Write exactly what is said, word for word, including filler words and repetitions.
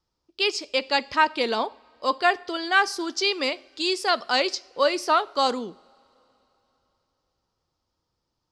किछु एकट्ठा केलहुँ, ओकर तुलना सूचीमे की सब अछि ओहिसँ करू।